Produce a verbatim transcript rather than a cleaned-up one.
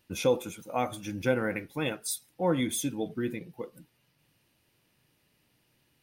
the shelters with oxygen-generating plants, or use suitable breathing equipment.